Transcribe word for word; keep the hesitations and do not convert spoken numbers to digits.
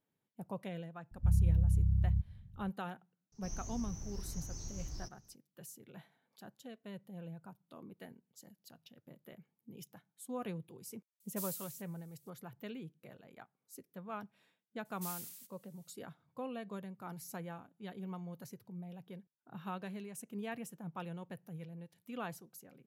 ja kokeilee vaikkapa siellä sitten, antaa vaikka oman kurssinsa tehtävät sitten sille ChatGPT:lle ja katsoo, miten se ChatGPT niistä suoriutuisi. Se voisi olla semmoinen, mistä voisi lähteä liikkeelle ja sitten vaan jakamaan kokemuksia kollegoiden kanssa ja, ja ilman muuta sitten kun meilläkin Haagaheliassakin järjestetään paljon opettajille nyt tilaisuuksia